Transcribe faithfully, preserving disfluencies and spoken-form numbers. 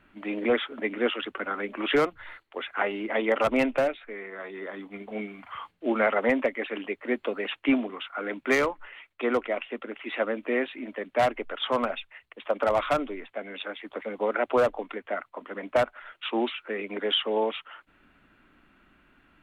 de ingresos, de ingresos y para la inclusión, pues hay, hay herramientas, eh, hay, hay un, un, una herramienta que es el decreto de estímulos al empleo, que lo que hace precisamente es intentar que personas que están trabajando y están en esa situación de pobreza puedan completar, complementar sus eh, ingresos